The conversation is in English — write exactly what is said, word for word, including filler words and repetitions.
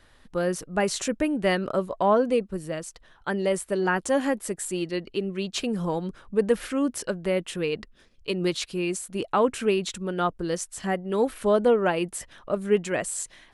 by stripping them of all they possessed, unless the latter had succeeded in reaching home with the fruits of their trade, in which case the outraged monopolists had no further rights of redress,